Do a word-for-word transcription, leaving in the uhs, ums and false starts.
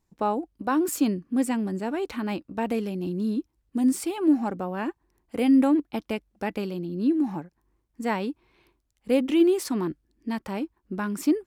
इउर'पआव बांसिन मोजां मोनजाबाय थानाय बादायलायनायनि मोनसे महरबावआ रेन्दम एटेक बादायलायनायनि महर, जाय रेदरिनि समान, नाथाय बांसिन